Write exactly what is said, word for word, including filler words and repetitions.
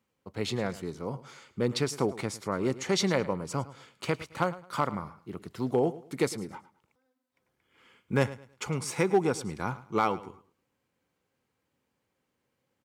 배신의 한수에서 맨체스터 오케스트라의 최신 앨범에서 캐피탈 카르마 이렇게 두 곡 듣겠습니다. 네, 총 세 곡이었습니다. 라우브.